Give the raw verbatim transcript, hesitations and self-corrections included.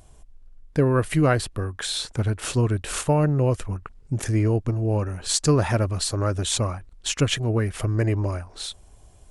There were a few icebergs that had floated far northward into the open water, still ahead of us on either side, stretching away for many miles.